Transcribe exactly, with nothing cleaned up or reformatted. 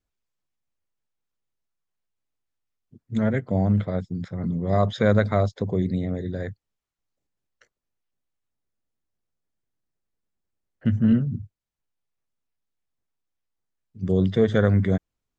अरे कौन खास इंसान होगा, आपसे ज्यादा खास तो कोई नहीं है मेरी लाइफ। हम्म। बोलते हो शर्म क्यों